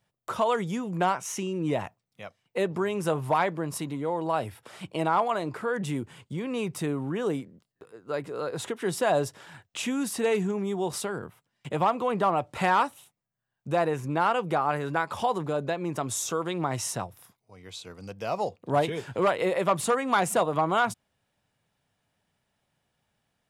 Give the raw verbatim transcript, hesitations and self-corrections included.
color you've not seen yet. Yep. It brings a vibrancy to your life. And I want to encourage you, you need to really, like uh, Scripture says, choose today whom you will serve. If I'm going down a path that is not of God, is not called of God, that means I'm serving myself. Well, you're serving the devil. Right? Shoot. Right. If I'm serving myself, if I'm not